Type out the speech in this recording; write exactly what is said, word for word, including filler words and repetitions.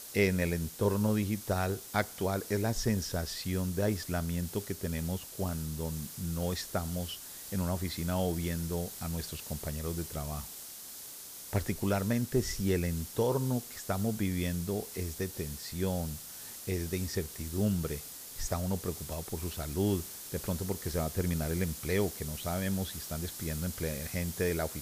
en el entorno digital actual es la sensación de aislamiento que tenemos cuando no estamos en una oficina o viendo a nuestros compañeros de trabajo. Particularmente si el entorno que estamos viviendo es de tensión, es de incertidumbre, está uno preocupado por su salud, de pronto porque se va a terminar el empleo, que no sabemos si están despidiendo gente de la oficina